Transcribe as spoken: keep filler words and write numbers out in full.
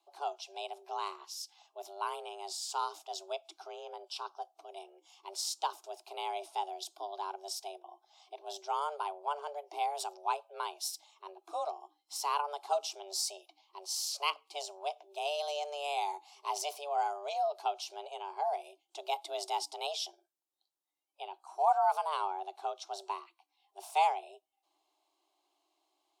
coach made of glass, with lining as soft as whipped cream and chocolate pudding, and stuffed with canary feathers pulled out of the stable. It was drawn by one hundred pairs of white mice, and the poodle sat on the coachman's seat and snapped his whip gaily in the air, as if he were a real coachman in a hurry to get to his destination. In a quarter of an hour the coach was back. The fairy